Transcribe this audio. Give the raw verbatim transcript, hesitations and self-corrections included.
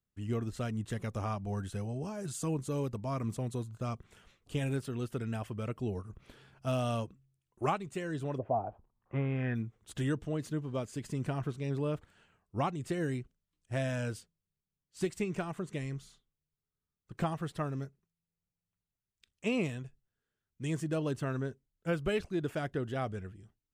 If you go to the site and you check out the hot board, you say, well, why is so-and-so at the bottom and so-and-so at the top? Candidates are listed in alphabetical order. Uh, Rodney Terry is one of the five. And to your point, Snoop, about sixteen conference games left, Rodney Terry has sixteen conference games, the conference tournament, and the N C double A tournament as basically a de facto job interview.